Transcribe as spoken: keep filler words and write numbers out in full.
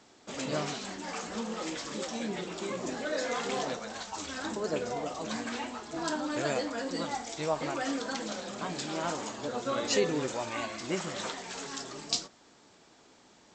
ဒီပါခဏအားမများတော့ရှေ့တူလေးကွာမင်းလေးဆို